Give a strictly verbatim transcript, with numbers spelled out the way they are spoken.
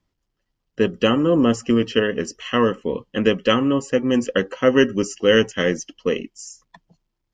The abdominal musculature is powerful, and the abdominal segments are covered with sclerotized plates.